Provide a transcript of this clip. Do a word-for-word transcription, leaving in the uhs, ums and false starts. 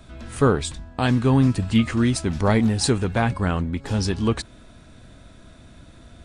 First, I'm going to decrease the brightness of the background because it looks